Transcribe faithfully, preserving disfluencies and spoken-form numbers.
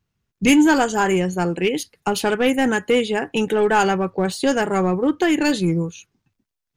Dins de les àrees d'alt risc, el servei de neteja inclourà l'evacuació de roba bruta i residus.